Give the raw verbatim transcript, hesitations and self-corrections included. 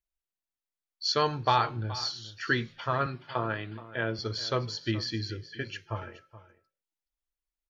Some botanists treat pond pine as a subspecies of pitch pine.